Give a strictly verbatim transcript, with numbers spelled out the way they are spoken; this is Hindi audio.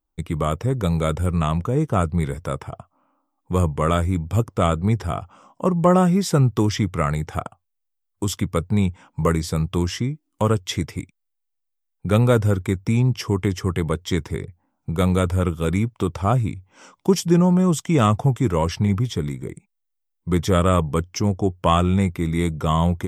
की बात है, गंगाधर नाम का एक आदमी रहता था। वह बड़ा ही भक्त आदमी था और बड़ा ही संतोषी प्राणी था। उसकी पत्नी बड़ी संतोषी और अच्छी थी। गंगाधर के तीन छोटे छोटे बच्चे थे। गंगाधर गरीब तो था ही, कुछ दिनों में उसकी आंखों की रोशनी भी चली गई। बेचारा बच्चों को पालने के लिए गांव के